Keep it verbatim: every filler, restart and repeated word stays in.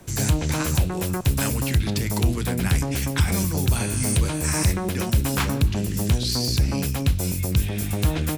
got power, I want you to take over the night. I don't know about you, but I don't want to be the same.